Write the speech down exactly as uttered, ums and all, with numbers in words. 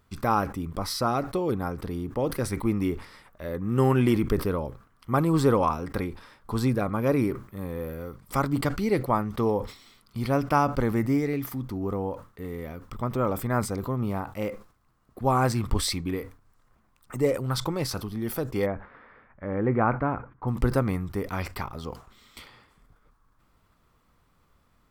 citati in passato in altri podcast e quindi eh, non li ripeterò, ma ne userò altri, così da magari eh, farvi capire quanto in realtà prevedere il futuro eh, per quanto riguarda la finanza e l'economia è quasi impossibile, ed è una scommessa a tutti gli effetti, è eh, legata completamente al caso.